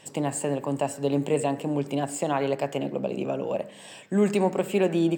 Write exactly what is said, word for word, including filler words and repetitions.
in essere nel contesto delle imprese anche multinazionali e le catene globali di valore. L'ultimo profilo di, di